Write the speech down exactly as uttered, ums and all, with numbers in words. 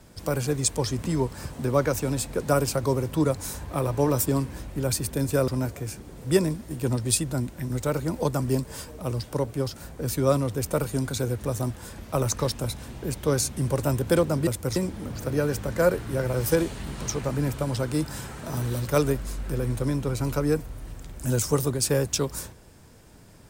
para ese dispositivo de vacaciones y dar esa cobertura a la población y la asistencia a las personas que vienen y que nos visitan en nuestra región o también a los propios eh, ciudadanos de esta región que se desplazan a las costas. Esto es importante, pero también me gustaría destacar y agradecer, y por eso también estamos aquí, al alcalde del Ayuntamiento de San Javier, el esfuerzo que se ha hecho